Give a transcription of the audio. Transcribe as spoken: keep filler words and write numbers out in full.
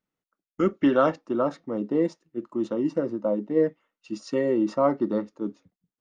Õpi lahti laskma ideest, et kui sa ise seda ei tee, siis see ei saagi tehtud.